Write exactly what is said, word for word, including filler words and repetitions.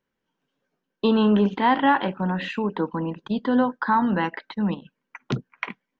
In Inghilterra è conosciuto con il titolo "Come Back to Me".